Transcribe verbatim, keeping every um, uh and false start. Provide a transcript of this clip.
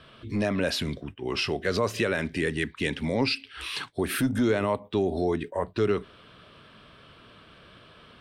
nem leszünk utolsók. Ez azt jelenti egyébként most, hogy függően attól, hogy a török